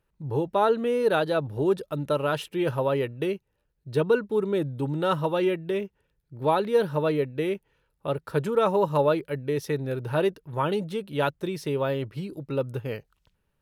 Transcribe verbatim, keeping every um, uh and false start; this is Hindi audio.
भोपाल में राजा भोज अंतर्राष्ट्रीय हवाई अड्डे, जबलपुर में दुमना हवाई अड्डे, ग्वालियर हवाई अड्डे और खजुराहो हवाई अड्डे से निर्धारित वाणिज्यिक यात्री सेवाएँ भी उपलब्ध हैं।